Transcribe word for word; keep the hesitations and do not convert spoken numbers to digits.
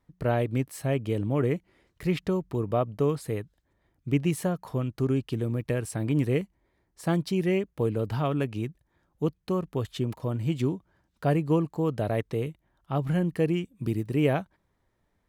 ᱯᱨᱟᱭ ᱢᱤᱛᱥᱟᱭ ᱜᱮᱞ ᱢᱚᱲᱮ ᱠᱷᱨᱤᱥᱴᱚᱯᱩᱨᱵᱟᱵᱫᱚ ᱥᱮᱫ ᱵᱤᱫᱤᱥᱟ ᱠᱷᱚᱱ ᱛᱩᱨᱩᱭ ᱠᱤᱞᱳᱢᱤᱴᱟᱨ ᱥᱟᱸᱜᱤᱧᱨᱮ ᱥᱟᱸᱪᱤᱨᱮ ᱯᱳᱭᱞᱳ ᱫᱷᱟᱣ ᱞᱟᱹᱜᱤᱫ ᱩᱛᱛᱚᱨᱼᱯᱚᱥᱪᱤᱢ ᱠᱷᱚᱱ ᱦᱤᱡᱩᱜ ᱠᱟᱹᱨᱤᱜᱚᱞ ᱠᱚ ᱫᱟᱨᱟᱭᱛᱮ ᱟᱵᱷᱨᱟᱱ ᱠᱟᱹᱨᱤ ᱵᱤᱨᱤᱫ ᱨᱮᱭᱟᱜ